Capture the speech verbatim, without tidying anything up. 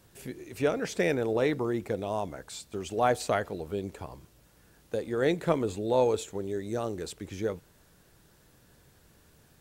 If, if you understand in labor economics, there's life cycle of income, that your income is lowest when you're youngest because you have